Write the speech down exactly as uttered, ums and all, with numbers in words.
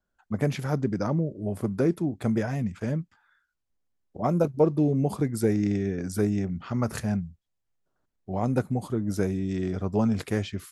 ما كانش في حد بيدعمه، وفي بدايته كان بيعاني، فاهم. وعندك برضو مخرج زي زي محمد خان، وعندك مخرج زي رضوان الكاشف.